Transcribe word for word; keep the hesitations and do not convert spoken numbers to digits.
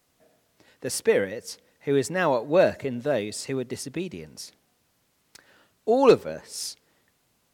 the Spirit who is now at work in those who are disobedient. All of us